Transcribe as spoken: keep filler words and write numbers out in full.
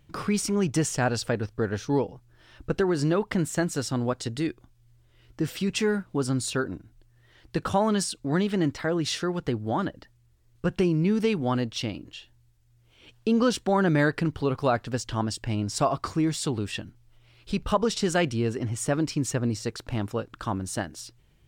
increasingly dissatisfied with British rule, but there was no consensus on what to do. The future was uncertain. The colonists weren't even entirely sure what they wanted, but they knew they wanted change. English-born American political activist Thomas Paine saw a clear solution. He published his ideas in his seventeen seventy-six pamphlet, Common Sense.